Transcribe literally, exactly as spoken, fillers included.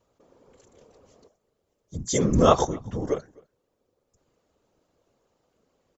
иди нахуй дура